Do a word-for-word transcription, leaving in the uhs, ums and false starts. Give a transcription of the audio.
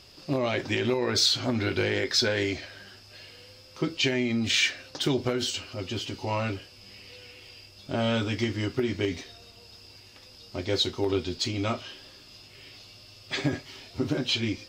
Alright, the Aloris one hundred A X A quick change tool post I've just acquired. Uh, they give you a pretty big, I guess I call it a T-nut. We've actually